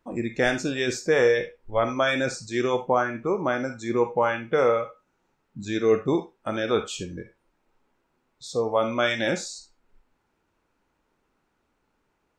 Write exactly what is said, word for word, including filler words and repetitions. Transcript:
ఇది క్యాన్సిల్ చేస్తే one minus zero point two minus zero point zero two అనేది వచ్చింది. So one minus